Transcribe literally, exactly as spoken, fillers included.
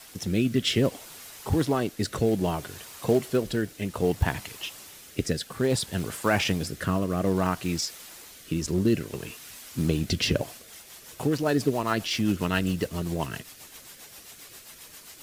It's made to chill. Coors Light is cold lagered, cold filtered, and cold packaged. It's as crisp and refreshing as the Colorado Rockies. It is literally made to chill. Coors Light is the one I choose when I need to unwind.